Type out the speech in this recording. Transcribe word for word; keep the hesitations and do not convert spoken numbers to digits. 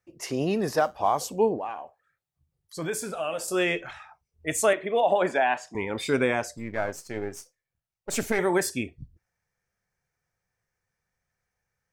eighteen? Is that possible? Wow. So this is honestly, it's like people always ask me, I'm sure they ask you guys too, is what's your favorite whiskey?